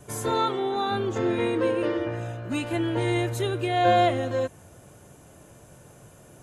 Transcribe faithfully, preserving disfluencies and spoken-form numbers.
Someone dreaming we can live together.